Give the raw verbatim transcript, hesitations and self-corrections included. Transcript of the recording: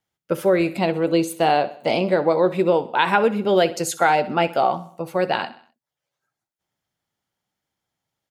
before you kind of released the the anger? What were people, how would people like describe Michael before that?